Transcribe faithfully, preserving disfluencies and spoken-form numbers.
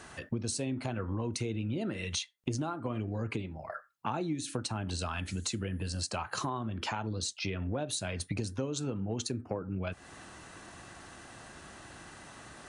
with the same kind of rotating image is not going to work anymore. I use For Time Design from the two brain business dot com and Catalyst Gym websites because those are the most important websites